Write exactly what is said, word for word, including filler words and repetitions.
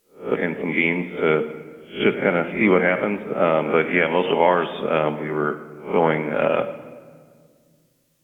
uh, and some beans to just kind of see what happens. Um, but yeah, most of ours, um, we were going, uh,